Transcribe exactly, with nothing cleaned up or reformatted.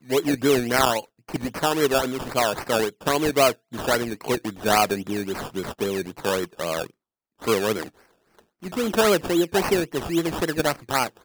what you're doing now, could you tell me about, and this is how I started, tell me about deciding to quit your job and do this, this Daily Detroit uh, for a living. You couldn't tell it, so you appreciate this. You even should have got off the pot.